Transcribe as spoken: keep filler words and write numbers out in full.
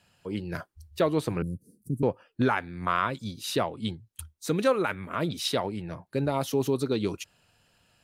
应啊，叫做什么？叫做懒蚂蚁效应。什么叫懒蚂蚁效应呢？跟大家说说这个有趣